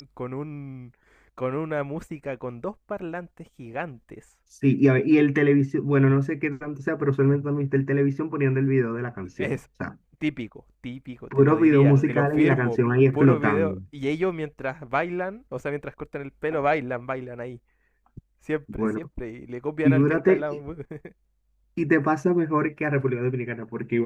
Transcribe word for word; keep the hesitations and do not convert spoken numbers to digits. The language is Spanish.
con un con una música con dos parlantes gigantes. Sí, y, a ver, y el televisión, bueno, no sé qué tanto sea, pero usualmente también está el televisión poniendo el video de la canción. Es O sea, típico, típico, te lo puros videos diría, te lo musicales y la firmo. canción ahí Puro video. explotando. Y ellos mientras bailan, o sea, mientras cortan el pelo, bailan, bailan ahí. Siempre, Bueno, siempre. Y le copian al que está al figúrate, lado. y, y te pasa mejor que a República Dominicana, porque